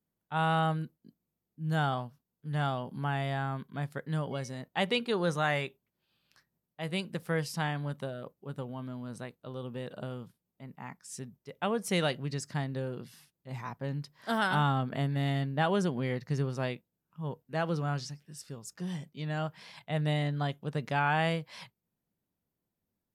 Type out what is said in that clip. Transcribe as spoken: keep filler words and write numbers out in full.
Um, no, no, my um, my fir- no, it wasn't. I think it was like, I think the first time with a with a woman was like a little bit of an accident. I would say like we just kind of it happened. Uh-huh. Um, and then that wasn't weird because it was like, oh, that was when I was just like, this feels good, you know. And then like with a guy.